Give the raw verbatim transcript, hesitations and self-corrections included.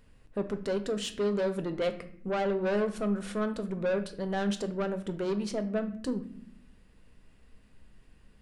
Her potatoes spilled over the deck, while a wail from the front of the boat announced that one of the babies had bumped too.